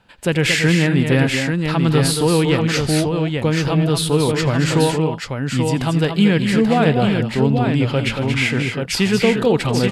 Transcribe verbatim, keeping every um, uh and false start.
在这十年里边，他们的所有演出，关于他们的所有传说，以及他们在音乐之外的很多努力和尝试，其实都构成了